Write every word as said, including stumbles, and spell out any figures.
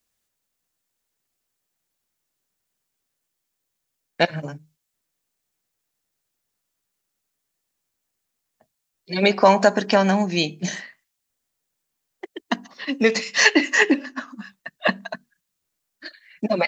Aham. Não me conta porque eu não vi. Não tem Não, ma